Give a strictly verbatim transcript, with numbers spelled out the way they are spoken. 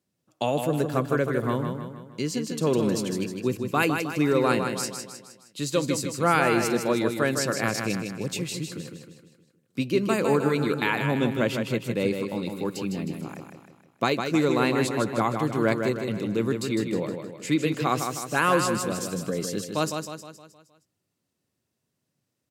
All from the comfort of your home? Isn't a total mystery with Bite Clear Aligners. Just don't be surprised if all your friends start asking, what's your secret? Begin by ordering your at-home impression kit today for only fourteen ninety-five. Bite Clear Aligners are doctor-directed and delivered to your door. Treatment costs thousands less than braces, plus...